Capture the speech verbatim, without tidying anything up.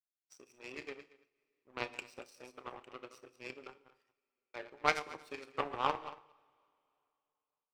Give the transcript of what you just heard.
cinzeiro, um metro e sessenta na altura da cinzeiro, né? É, por mais que não seja tão alto,